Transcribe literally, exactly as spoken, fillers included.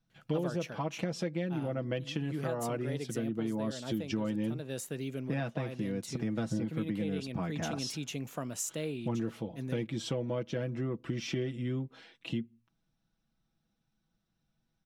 What was the podcast again? You um, want to mention you, it for our audience if anybody wants to join in? Ton of this that even yeah, thank you. It's the Investing for Beginners and podcast. Preaching and teaching from a stage. Wonderful. The, thank you so much, Andrew. Appreciate you. Keep